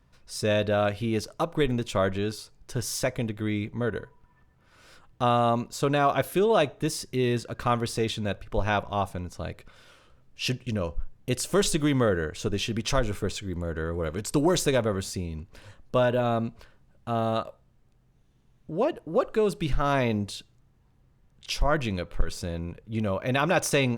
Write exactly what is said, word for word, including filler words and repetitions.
said uh, he is upgrading the charges to second-degree murder. Um, so now I feel like this is a conversation that people have often. It's like, should, you know, it's first-degree murder, so they should be charged with first-degree murder or whatever. It's the worst thing I've ever seen. But um, uh, what what goes behind charging a person, you know, and I'm not saying